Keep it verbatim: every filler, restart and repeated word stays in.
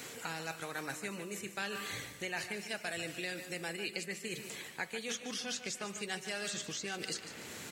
a la programación municipal de la Agencia para el Empleo de Madrid, es decir, aquellos cursos que están financiados exclusivamente